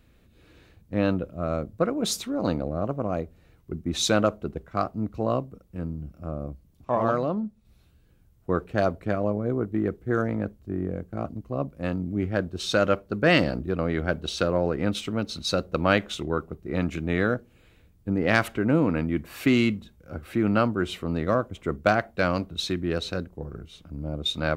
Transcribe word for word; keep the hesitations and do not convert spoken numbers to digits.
And, uh, but it was thrilling, a lot of it. I would be sent up to the Cotton Club in uh, Harlem. Harlem, where Cab Calloway would be appearing at the uh, Cotton Club, and we had to set up the band. You know, you had to set all the instruments and set the mics and work with the engineer in the afternoon, and you'd feed a few numbers from the orchestra back down to C B S headquarters on Madison Avenue.